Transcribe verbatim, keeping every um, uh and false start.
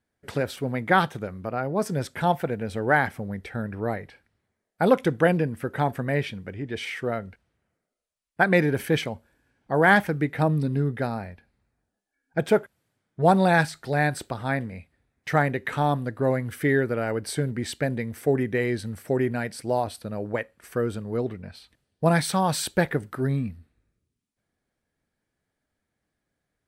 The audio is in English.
cliffs when we got to them, but I wasn't as confident as a rat when we turned right. I looked to Brendan for confirmation, but he just shrugged. That made it official. Araf had become the new guide. I took one last glance behind me, trying to calm the growing fear that I would soon be spending forty days and forty nights lost in a wet, frozen wilderness, when I saw a speck of green.